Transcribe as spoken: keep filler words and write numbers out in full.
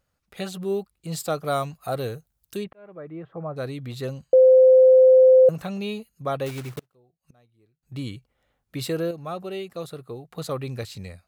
Facebook, Instagram आरो Twitter बायदि समाजारि बिजों नोंथांनि बादायगिरिफोरखौ नायगिर दि बिसोरो माबोरै गावसोरखौ फोसावदिंगासिनो।